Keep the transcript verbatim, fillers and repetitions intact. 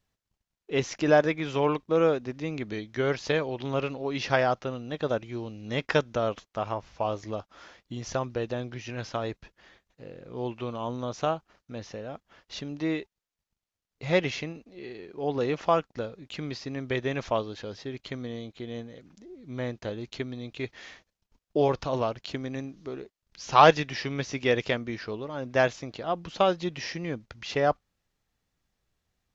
Eskilerdeki zorlukları dediğin gibi görse onların o iş hayatının ne kadar yoğun, ne kadar daha fazla insan beden gücüne sahip e, olduğunu anlasa mesela. Şimdi her işin e, olayı farklı. Kimisinin bedeni fazla çalışır, kimininkinin e, mentali, kimininki ortalar, kiminin böyle sadece düşünmesi gereken bir iş olur. Hani dersin ki, "Aa, bu sadece düşünüyor, bir şey